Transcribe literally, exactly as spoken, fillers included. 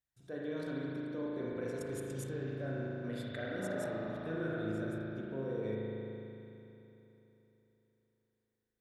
¿Te ha llegado a salir TikTok de empresas que sí se dedican, mexicanas, que se dedican a realizar este tipo de